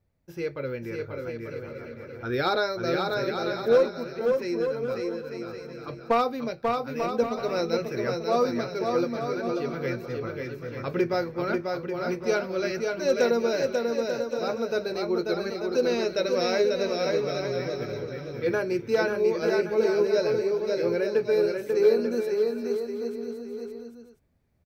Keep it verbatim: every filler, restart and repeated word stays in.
செய்யப்பட வேண்டியது. அது யாரா அப்பாவி அப்பாவி எந்த பக்கமா இருந்தாலும் சரி, அப்பாவி மக்கள் அப்படி பார்க்க போனா நித்தியானுல எத்தனை தடவை தடவை மரண தண்டனை கொடுக்கணும், எத்தனை தடவை ஆயுத ஆயுத. ஏன்னா நித்தியானு அதே போல இவங்க ரெண்டு பேரும் சேர்ந்து சேர்ந்து